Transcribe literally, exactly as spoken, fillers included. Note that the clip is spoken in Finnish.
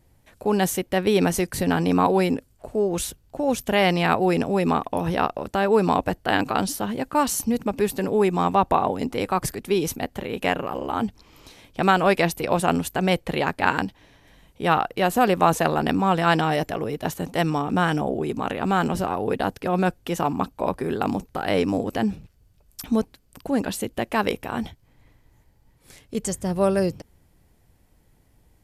Kunnes sitten viime syksynä niin mä uin kuusi, kuusi treeniä uin uimaohja, tai uimaopettajan kanssa. Ja kas, nyt mä pystyn uimaan vapaa-uintia kaksikymmentäviisi metriä kerrallaan. Ja mä en oikeasti osannut sitä metriäkään. Ja, ja se oli vaan sellainen, mä olin aina ajatellut itsestä, että en mä, mä en ole uimari ja mä en osaa uida. Että joo, mökkisammakkoa kyllä, mutta ei muuten. Mutta kuinka sitten kävikään? Itsestähän voi löytää